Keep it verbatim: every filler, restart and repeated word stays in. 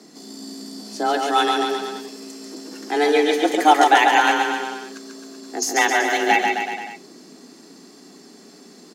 So it's running. And then you just put the cover back on and snap everything back.